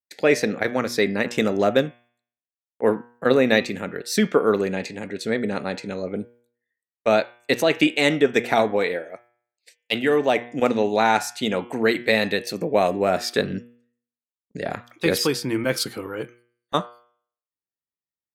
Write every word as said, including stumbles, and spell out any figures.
place in, I want to say nineteen eleven or early nineteen hundreds, super early nineteen hundreds, so maybe not nineteen eleven, but it's like the end of the cowboy era. And you're like one of the last, you know, great bandits of the Wild West. And yeah. It takes just, place in New Mexico, right? Huh?